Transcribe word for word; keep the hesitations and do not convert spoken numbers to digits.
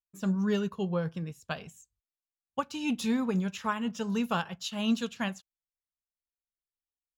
some really cool work in this space. What do you do when you're trying to deliver a change or transformation